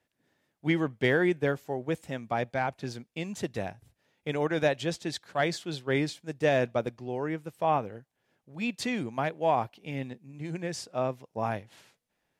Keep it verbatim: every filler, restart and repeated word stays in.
We were buried, therefore, with him by baptism into death, in order that just as Christ was raised from the dead by the glory of the Father, we too might walk in newness of life.